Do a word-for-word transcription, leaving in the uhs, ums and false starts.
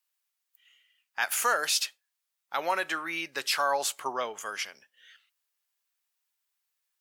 At first, I wanted to read the Charles Perrault version.